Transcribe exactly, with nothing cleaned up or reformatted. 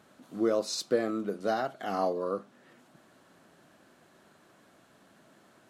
will spend that hour